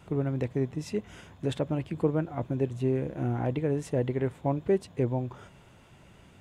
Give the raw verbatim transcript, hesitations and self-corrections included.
করবেন আমি দেখে দিতেছি। জাস্ট আপনারা কি করবেন, আপনাদের যে আইডি কার্ড আছে সেই আইডি কার্ডের ফ্রন্ট পেজ এবং